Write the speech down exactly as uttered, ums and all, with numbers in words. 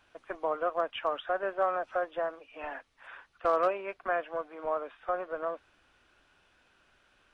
بالغ و چهارصد هزار نفر جمعیت، دارای یک مجموع بیمارستانی به نام